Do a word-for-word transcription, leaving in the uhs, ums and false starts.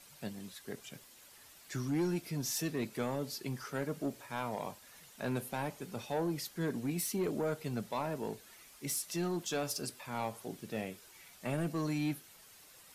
and in Scripture, to really consider God's incredible power and the fact that the Holy Spirit we see at work in the Bible is still just as powerful today. And I believe